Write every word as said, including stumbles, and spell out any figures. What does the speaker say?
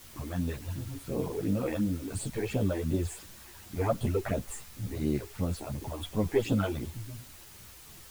commended. So, you know, in a situation like this, you have to look at the pros and cons proportionally.